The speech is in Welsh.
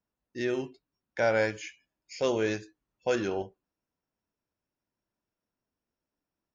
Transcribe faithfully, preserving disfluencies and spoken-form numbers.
uwd, garej, llywydd, hoyw.